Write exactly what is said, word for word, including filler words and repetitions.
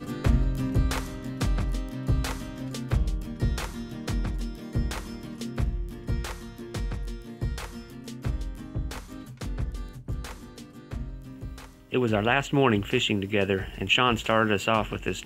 It was our last morning fishing together, and Sean started us off with this